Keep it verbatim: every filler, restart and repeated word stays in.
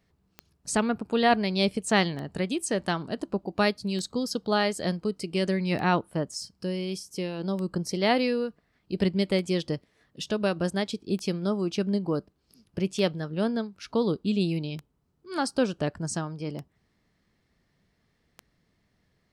Самая популярная неофициальная традиция там — это покупать new school supplies and put together new outfits, то есть новую канцелярию и предметы одежды, чтобы обозначить этим новый учебный год, прийти обновленным в школу или юни. У нас тоже так на самом деле.